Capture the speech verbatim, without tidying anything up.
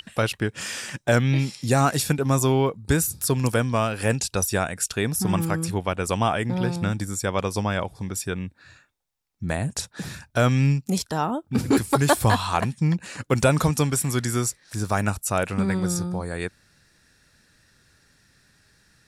Beispiel. Ähm, ja, ich finde immer so, bis zum November rennt das Jahr extrem. So, man mhm. fragt sich, wo war der Sommer eigentlich? Mhm. Ne? Dieses Jahr war der Sommer ja auch so ein bisschen mad. Ähm, nicht da? Nicht vorhanden. Und dann kommt so ein bisschen so dieses, diese Weihnachtszeit und dann mhm. denkt man sich so, boah, ja, jetzt